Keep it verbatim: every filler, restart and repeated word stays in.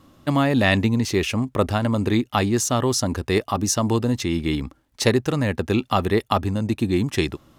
വിജയകരമായ ലാൻഡിംഗിന് ശേഷം പ്രധാനമന്ത്രി ഐഎസ്ആർഒ സംഘത്തെ അഭിസംബോധന ചെയ്യുകയും ചരിത്ര നേട്ടത്തിൽ അവരെ അഭിനന്ദിക്കുകയും ചെയ്തു.